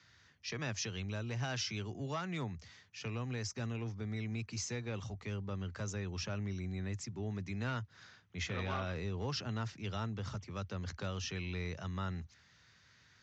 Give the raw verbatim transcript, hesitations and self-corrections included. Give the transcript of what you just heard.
שמאפשרים לה להעשיר אורניום. שלום לסגן אלוף במיל' מיקי סגל, חוקר במרכז הירושלמי לענייני ציבור ומדינה, מי שהיה ראש ענף איראן בחטיבת המחקר של אמ"ן.